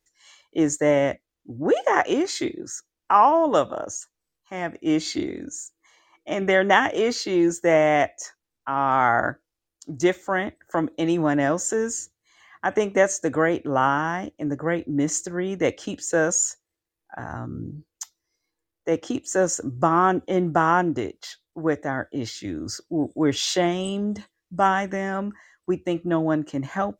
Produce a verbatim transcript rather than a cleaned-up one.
is that we got issues. All of us have issues. And they're not issues that are different from anyone else's. I think that's the great lie and the great mystery that keeps us um, that keeps us bond in bondage with our issues. We're shamed by them. We think no one can help